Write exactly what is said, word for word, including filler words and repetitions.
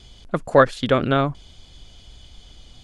Of course you don't know.